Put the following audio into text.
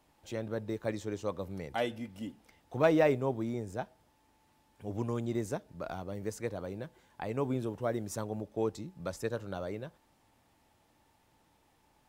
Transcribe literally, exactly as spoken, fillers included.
kyandibadde kalisoleswa government I G G kuba ye alina obuyinza obunoonyereza aba investigator abalina alina obuyinza obutwala emisango mu kooti ba state atona abalina